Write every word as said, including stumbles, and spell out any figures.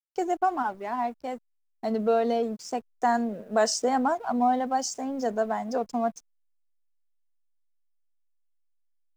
herkes yapamaz ya. Herkes hani böyle yüksekten başlayamaz ama öyle başlayınca da bence otomatik